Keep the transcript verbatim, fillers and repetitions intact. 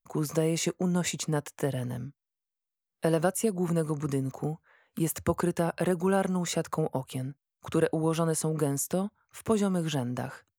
budynku zdaje się unosić nad terenem. Elewacja głównego budynku jest pokryta regularną siatką okien, które ułożone są gęsto w poziomych rzędach.